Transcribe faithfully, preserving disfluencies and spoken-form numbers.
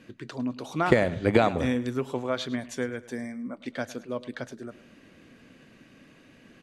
לפתרונות תוכנה. כן, לגמרי. וזו חברה שמייצרת אפליקציות, לא אפליקציות, אלא